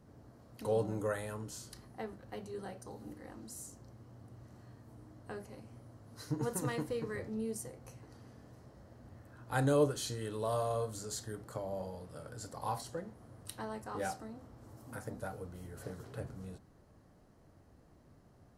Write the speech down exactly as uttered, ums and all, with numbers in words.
Golden mm. Grahams. I, I do like Golden Grahams. Okay. What's my favorite music? I know that she loves this group called, uh, is it The Offspring? I like Offspring. Yeah. I think that would be your favorite type of music.